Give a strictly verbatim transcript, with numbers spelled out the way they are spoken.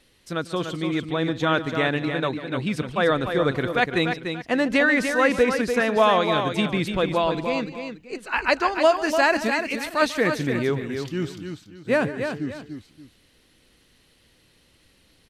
on social media blaming Jonathan Gannon, even though you know, he's a player on the field that could affect things. And then Darius Slay basically saying, well, you know, the D Bs played well in the game. It's, I, I don't love this attitude. It's frustrating to me, you. Excuses. Yeah, yeah.